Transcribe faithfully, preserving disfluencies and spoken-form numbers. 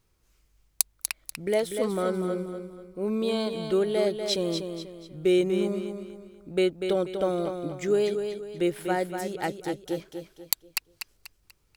Blessumanu, umien, dolece, benu, betonton, djue, befadi, akeke.